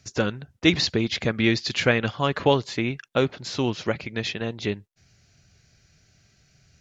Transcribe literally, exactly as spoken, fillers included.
is done, DeepSpeech can be used to train a high-quality, open-source recognition engine.